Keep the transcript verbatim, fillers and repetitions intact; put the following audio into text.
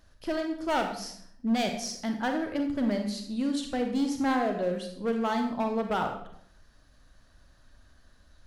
killing clubs, nets, and other implements used by these marauders were lying all about.